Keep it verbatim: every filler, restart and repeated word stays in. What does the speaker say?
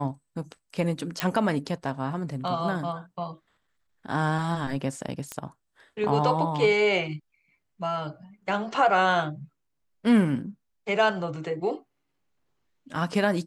어, 그 걔는 좀 잠깐만 익혔다가 하면 되는 어, 거구나. 어, 어, 어. 아, 알겠어, 알겠어. 그리고 어, 떡볶이에 막 양파랑 음. 계란 넣어도 되고, 아, 계란